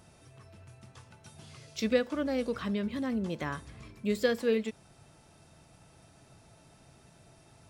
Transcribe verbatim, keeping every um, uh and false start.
주별 코로나십구 감염 현황입니다. 뉴사우스웨일주